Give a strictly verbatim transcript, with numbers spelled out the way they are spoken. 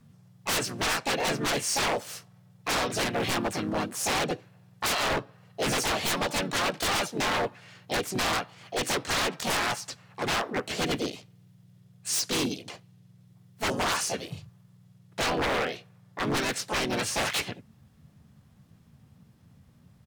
As rapid as myself, Alexander Hamilton once said. Uh-oh, is this a Hamilton podcast? No, it's not. It's a podcast about rapidity, speed, velocity. Don't worry, I'm going to explain in a second.